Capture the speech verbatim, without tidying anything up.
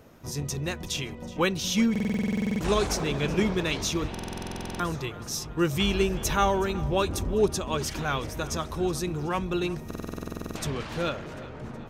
into Neptune, when huge lightning illuminates your surroundings, revealing towering white water ice clouds that are causing rumbling to occur.